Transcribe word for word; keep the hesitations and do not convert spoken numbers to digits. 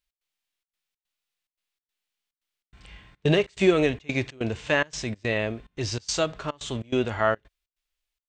The next view I'm going to take you through in the FAST exam is the subcostal view of the heart